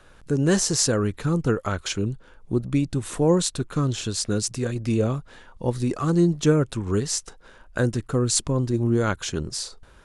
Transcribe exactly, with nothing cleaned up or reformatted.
The necessary counteraction would be to force to consciousness the idea of the uninjured wrist and the corresponding reactions.